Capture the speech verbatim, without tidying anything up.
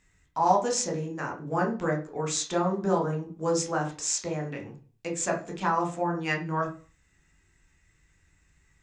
All the city, not one brick or stone building was left standing, except the California North